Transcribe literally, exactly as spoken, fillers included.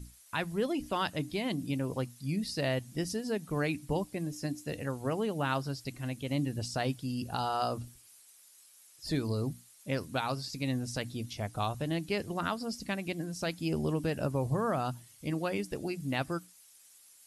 I really thought, again, you know, like you said, this is a great book in the sense that it really allows us to kind of get into the psyche of Sulu. It allows us to get into the psyche of Chekhov, and it get, allows us to kind of get into the psyche a little bit of Uhura in ways that we've never